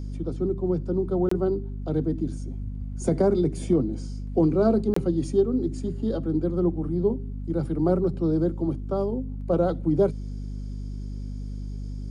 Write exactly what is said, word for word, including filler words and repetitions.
situaciones como esta nunca vuelvan a repetirse. Sacar lecciones. Honrar a quienes fallecieron exige aprender de lo ocurrido y reafirmar nuestro deber como Estado para cuidar